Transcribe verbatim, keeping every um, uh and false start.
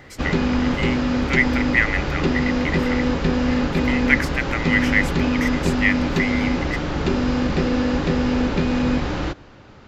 ľudí, ktorí trpia mentálnymi poruchami. V kontexte tamojšej spoločnosti je to výnimočné.